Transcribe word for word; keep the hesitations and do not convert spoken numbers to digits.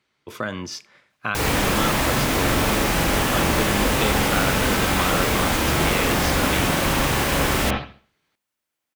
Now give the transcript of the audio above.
friends at the Mile Festival. I've been a big fan and admirer of artists for years. I mean,